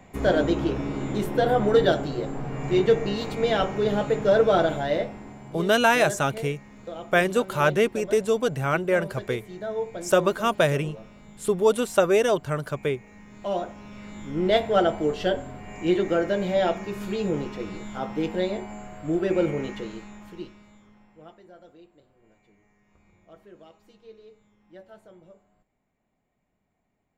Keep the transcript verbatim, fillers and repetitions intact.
इस तरह देखिए, इस तरह मुड़ जाती है। तो ये जो बीच में आपको यहाँ पे कर्व आ रहा है, उन लाइ असांखे पंहिंजो खाधे पीते जो बि ध्यानु ॾियणु खपे। सभ खां पहिरीं सुबुह जो सवेर उथणु खपे। और नेक वाला पोर्शन, ये जो गर्दन है आपकी फ्री होनी चाहिए। आप देख रहे हैं, मूवेबल होनी चाहिए, फ्री, वहाँ पे ज़्यादा वेट नहीं होना चाहिए। और फिर वापसी के लिए यथासंभव